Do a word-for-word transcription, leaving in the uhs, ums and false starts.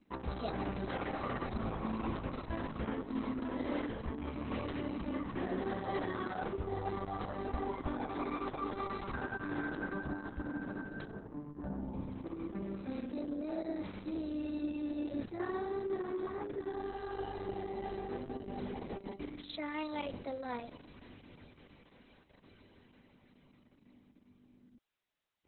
Shine like the light.